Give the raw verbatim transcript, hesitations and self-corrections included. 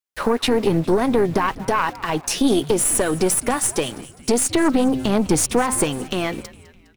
Tortured in Blender dot dot it is so disgusting, disturbing and distressing and